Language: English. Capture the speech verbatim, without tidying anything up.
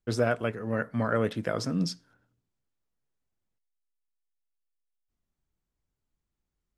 Was that like more, more early two thousands?